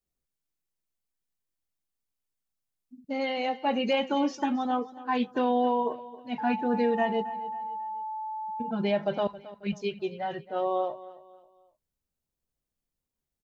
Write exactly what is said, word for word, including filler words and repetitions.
で、やっぱり冷凍したもの、解凍、ね、解凍で売られるので、やっぱ遠い地域になると、